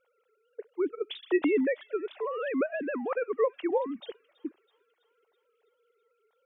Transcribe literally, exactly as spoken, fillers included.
with obsidian next to the slime, and then whatever block you want.